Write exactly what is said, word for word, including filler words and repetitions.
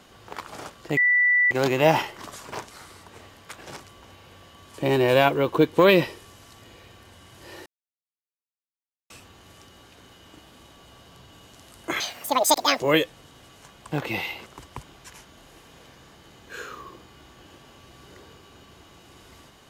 Take a look at that. Pan that out real quick for you. See if I can shake it down for you. Okay.